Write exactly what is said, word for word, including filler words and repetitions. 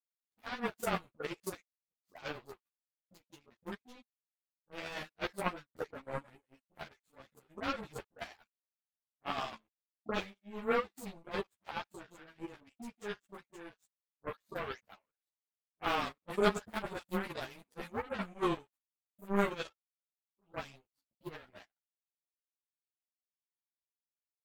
kind of sounds great, like, I was thinking it quickly, and I just wanted to take a moment and kind of explain what I was with that. Um, but you really see most pastors are going to either be teachers, preachers, or storytellers. Um, and those are kind of the three lanes, and we're going to move through the lanes here and there.